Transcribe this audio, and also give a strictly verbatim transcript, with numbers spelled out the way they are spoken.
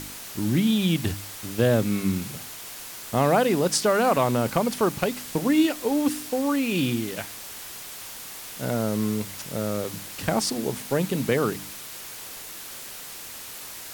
read them. Alrighty, let's start out on uh, comments for Pike three oh three. Um, uh, Castle of Frankenberry.